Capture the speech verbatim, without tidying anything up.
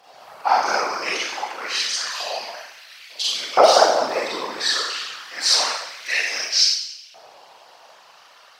I know major corporations like Hallmark. So that's like when they do research. And so, get this.